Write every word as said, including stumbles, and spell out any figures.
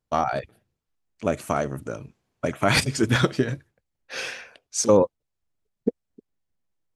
Five, like five of them, like five, six of them. Yeah. So